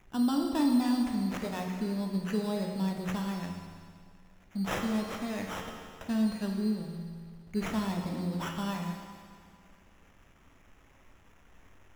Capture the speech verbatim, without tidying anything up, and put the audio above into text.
Among thy mountains did I feel the joy of my desire, and she I cherished turned her wheel beside an endless fire.